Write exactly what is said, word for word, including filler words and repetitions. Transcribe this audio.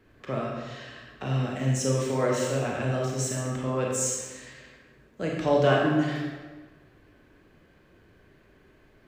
uh, and so forth. Uh, I love the sound poets like Paul Dutton.